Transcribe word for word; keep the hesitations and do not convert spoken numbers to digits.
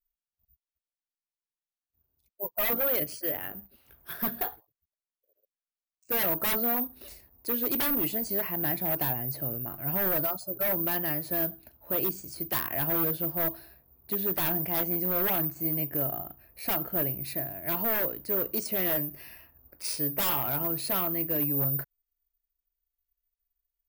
我高中也是哎，对我高中就是一般女生其实还蛮少打篮球的嘛，然后我当时跟我们班男生会一起去打，然后有时候就是打得很开心，就会忘记那个上课铃声，然后就一群人迟到，然后上那个语文课。